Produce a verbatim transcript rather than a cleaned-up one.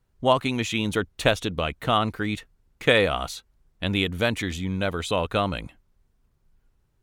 Walking machines are tested by concrete, chaos, and the adventures you never saw coming.